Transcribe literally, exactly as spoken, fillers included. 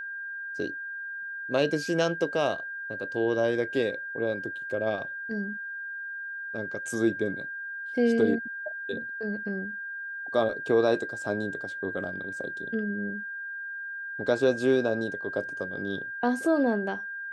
そう、毎年なんとか、なんか東大だけ、俺らの時から、うん。なんか続いてんねん。一人へえ。で。うんうん。他、兄弟とかさんにんとかしか受からんのに最近。うんうん。昔は十何人とか受かってたのに、あ、そうなんだ。